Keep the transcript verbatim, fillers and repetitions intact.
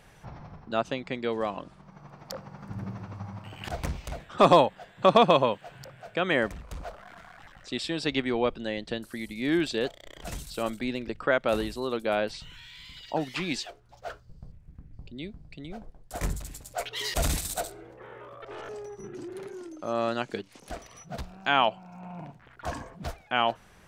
Nothing can go wrong. Oh, ho, ho, ho. Come here. See, as soon as they give you a weapon, they intend for you to use it. So I'm beating the crap out of these little guys. Oh, jeez. Can you? Can you? Uh, not good. Ow. Ow.